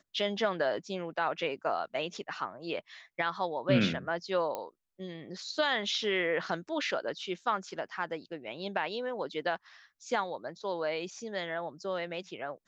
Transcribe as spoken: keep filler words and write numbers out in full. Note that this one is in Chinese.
真正的进入到这个媒体的行业，然后我为什么就嗯, 嗯算是很不舍得去放弃了它的一个原因吧。因为我觉得像我们作为新闻人，我们作为媒体人，